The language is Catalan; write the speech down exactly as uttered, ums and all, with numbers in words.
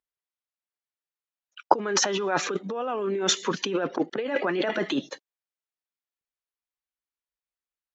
Començà a jugar a futbol a la Unió Esportiva Poblera quan era petit.